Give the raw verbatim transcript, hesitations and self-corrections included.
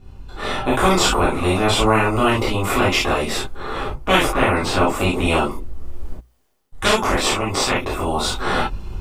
and consequently there's around nineteen fledge days. Both parents help feed the young. Goldcrests are insectivores,